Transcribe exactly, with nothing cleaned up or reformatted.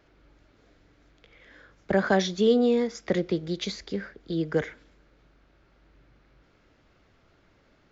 прохождение стратегических игр